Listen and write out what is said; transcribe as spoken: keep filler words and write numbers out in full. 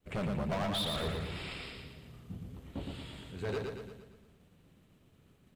Kevin, oh, I'm sorry. Is that it?